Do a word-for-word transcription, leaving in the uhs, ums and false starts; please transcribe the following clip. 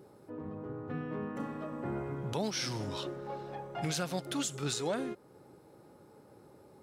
Bonjour. Nous avons tous besoin